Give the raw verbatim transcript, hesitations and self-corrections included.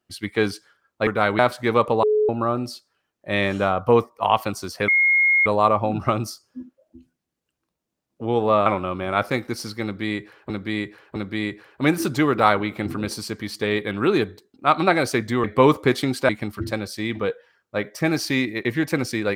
because like or die, we have to give up a lot of home runs, and uh, both offenses hit a lot of home runs. Well, uh, I don't know, man. I think this is going to be going to be going to be. I mean, this is a do or die weekend for Mississippi State, and really, a, I'm not going to say do or both pitching staff weekend for Tennessee, but like Tennessee, if you're Tennessee, like.